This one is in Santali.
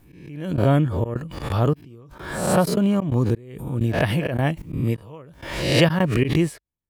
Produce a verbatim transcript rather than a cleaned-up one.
ᱛᱤᱱᱟᱹᱜ ᱜᱟᱱ ᱦᱚᱲ ᱵᱷᱟᱨᱚᱛᱤᱭᱚ ᱥᱟᱥᱚᱱᱤᱭᱟᱹ ᱢᱩᱫᱽᱨᱮ ᱩᱱᱤ ᱛᱟᱦᱮᱸ ᱠᱟᱱᱟᱭ ᱢᱤᱫ ᱦᱚᱲ ᱡᱟᱦᱟᱸᱭ ᱵᱨᱤᱴᱤᱥ